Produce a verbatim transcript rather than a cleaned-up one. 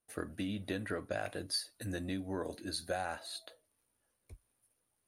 for B. dendrobatids in the New World is vast.